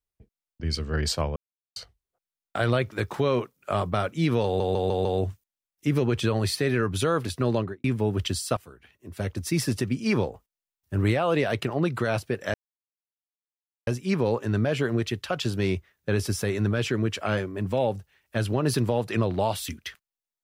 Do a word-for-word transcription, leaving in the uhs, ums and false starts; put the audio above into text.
These are very solid. I like the quote about evil. Evil which is only stated or observed is no longer evil which is suffered. In fact, it ceases to be evil. In reality, I can only grasp it as, as evil in the measure in which it touches me, that is to say, in the measure in which I am involved, as one is involved in a lawsuit.